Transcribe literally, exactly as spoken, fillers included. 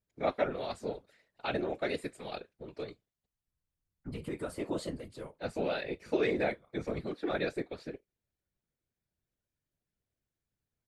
わかるのは、そう。あれのおかげ説もある。本当に。で、教育は成功してんだ、一応。あ、そうだね。そういう意味では、そう、日本酒周りは成功してる。